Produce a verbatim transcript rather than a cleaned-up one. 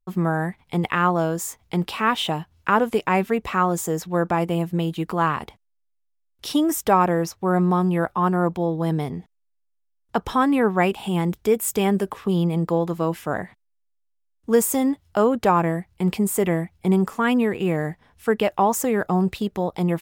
of myrrh, and aloes, and cassia, out of the ivory palaces whereby they have made you glad. King's daughters were among your honorable women. Upon your right hand did stand the queen in gold of Ophir. Listen, O daughter, and consider, and incline your ear, forget also your own people and your